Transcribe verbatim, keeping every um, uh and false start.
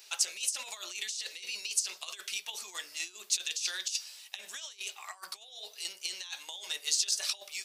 uh, to meet some of our leadership, maybe meet some other people who are new to the church. And really, our goal in, in that moment is just to help you